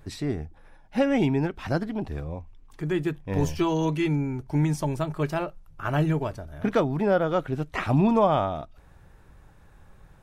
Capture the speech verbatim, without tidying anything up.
듯이 해외 이민을 받아들이면 돼요. 근데 이제 보수적인 예. 국민성상 그걸 잘 안 하려고 하잖아요. 그러니까 우리나라가 그래서 다문화